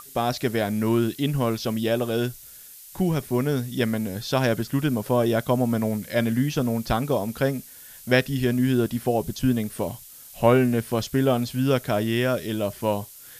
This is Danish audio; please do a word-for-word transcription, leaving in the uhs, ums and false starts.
bare skal være noget indhold, som I allerede kunne have fundet, jamen så har jeg besluttet mig for, at jeg kommer med nogle analyser, nogle tanker omkring, hvad de her nyheder de får betydning for holdene, for spillerens videre karriere, eller for